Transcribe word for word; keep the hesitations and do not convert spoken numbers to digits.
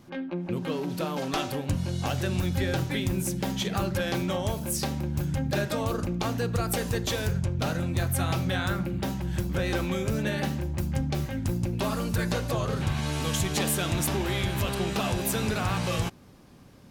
Nu căuta un alt drum, alte mâini fierbinți și alte nopți de dor, alte brațe te cer, dar în viața mea vei rămâne doar un trecător. Nu știu ce să-mi spui, văd cum cauți în grabă